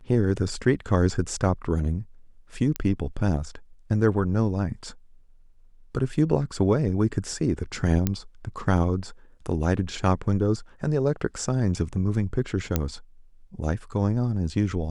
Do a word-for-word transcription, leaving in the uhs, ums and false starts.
Here the streetcars had stopped running, few people passed, and there were no lights. But a few blocks away we could see the trams, the crowds, the lighted shop windows, and the electric signs of the moving picture shows. Life going on as usual.